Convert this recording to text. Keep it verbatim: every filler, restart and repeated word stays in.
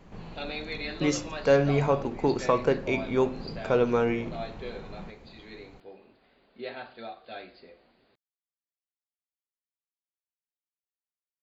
Please tell me how to cook Salted Egg Yolk Calamari. I do, and I think this is really important. You have to update it.